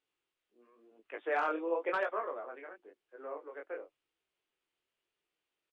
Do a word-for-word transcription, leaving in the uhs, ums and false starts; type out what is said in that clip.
que sea algo que no haya prórroga, básicamente, es lo, lo que espero.